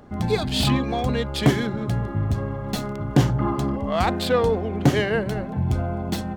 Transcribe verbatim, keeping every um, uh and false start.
if she wanted to. I told her